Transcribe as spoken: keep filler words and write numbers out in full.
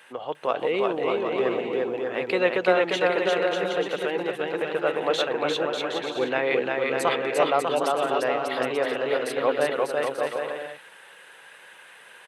نحطه عليه وجامد جامد كده كده مش كده انت فاهمني فاهمني كده القماش واللي هي صاحبي صاحبي اللي هيخليها خليها ربع ربع